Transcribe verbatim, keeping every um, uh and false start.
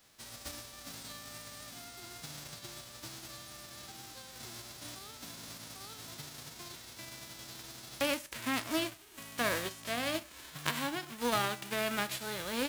It is currently Thursday. I haven't vlogged very much lately,